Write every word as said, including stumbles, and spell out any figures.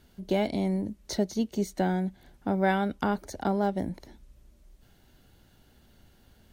get in Tajikistan around October eleventh.